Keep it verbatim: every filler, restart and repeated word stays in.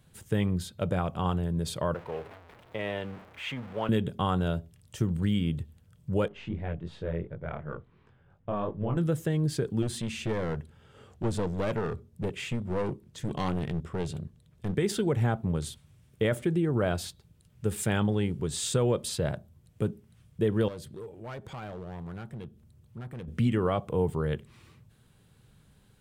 things about Anna in this article, and she wanted Anna to read what she had to say about her. Uh, one of the things that Lucy shared was a letter that she wrote to Anna in prison. And basically what happened was, after the arrest, the family was so upset, but they realized, why pile on? We're not going to we're not going to beat her up over it.